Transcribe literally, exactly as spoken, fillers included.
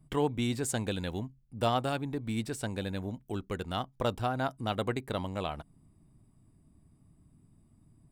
Vitro ബീജസങ്കലനവും ദാതാവിന്റെ ബീജസങ്കലനവും ഉൾപ്പെടുന്ന പ്രധാന നടപടിക്രമങ്ങളാണ്.